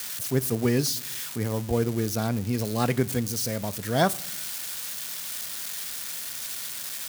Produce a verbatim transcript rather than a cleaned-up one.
with The Wiz. We have our boy The Wiz on, and he has a lot of good things to say about the draft.